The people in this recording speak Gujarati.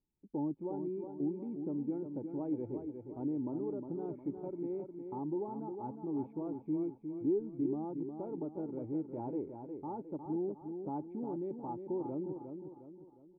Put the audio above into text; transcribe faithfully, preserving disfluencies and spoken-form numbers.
પહોંચવાની ઊંડી સમજણ સચવાઈ રહે અને મનોરથના શિખરને આંબવાના આત્મવિશ્વાસથી દિલ દિમાગ તરબતર રહે ત્યારે આ સપનું સાચું અને પાકો રંગ